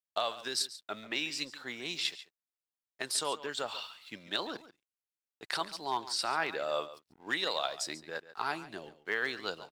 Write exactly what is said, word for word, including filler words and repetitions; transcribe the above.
of this amazing creation. And so there's a humility that comes alongside of realizing that I know very little